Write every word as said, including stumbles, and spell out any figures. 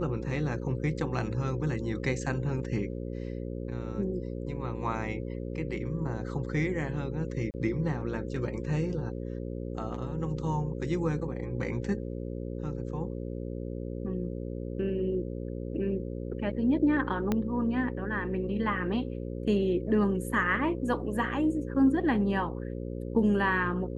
là mình thấy là không khí trong lành hơn với lại nhiều cây xanh hơn thiệt. Ờ, Ừm. nhưng mà ngoài cái điểm mà không khí ra hơn á, thì điểm nào làm cho bạn thấy là ở nông thôn, ở dưới quê của bạn, bạn thích hơn thành phố? Ừm. Ừm, ừm, cái thứ nhất nhá, ở nông thôn nhá, đó là mình đi làm ấy, thì đường xá ấy, rộng rãi hơn rất là nhiều. Cùng là một